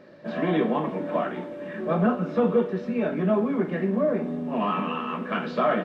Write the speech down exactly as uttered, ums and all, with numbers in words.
It's really a wonderful party. Well, Milton, it's so good to see you. You know, we were getting worried. Well, I'm, I'm kind of sorry.